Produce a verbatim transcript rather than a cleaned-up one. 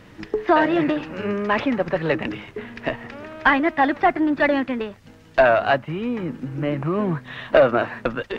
Sorry అండి. నాకేం దెబ్బ తగలేదండి. ఆయన తలుపు చాటు నించోడం ఏమిటండి? అది నేను